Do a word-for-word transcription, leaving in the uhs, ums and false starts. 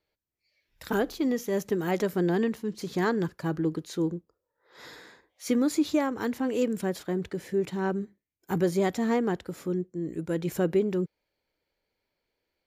Trautchen ist erst im Alter von neunundfünfzig Jahren nach Kablo gezogen. Sie muss sich hier am Anfang ebenfalls fremd gefühlt haben, aber sie hatte Heimat gefunden über die Verbindung